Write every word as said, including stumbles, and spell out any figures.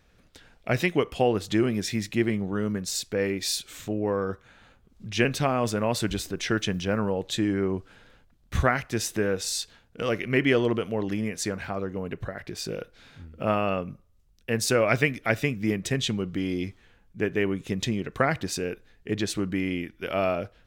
I think what Paul is doing is he's giving room and space for Gentiles and also just the church in general to practice this, like maybe a little bit more leniency on how they're going to practice it. Mm-hmm. Um, and so I think I think the intention would be that they would continue to practice it. It just would be uh,